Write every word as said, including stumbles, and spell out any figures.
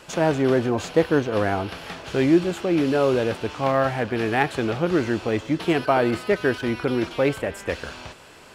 also has the original stickers around. So you, this way you know that if the car had been in an accident, the hood was replaced, you can't buy these stickers, so you couldn't replace that sticker.